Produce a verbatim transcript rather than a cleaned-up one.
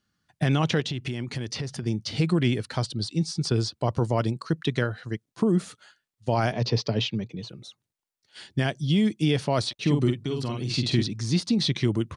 And Nitro T P M can attest to the integrity of customers' instances by providing cryptographic proof via attestation mechanisms. Now, U E F I Secure Boot builds on E C two's existing Secure Boot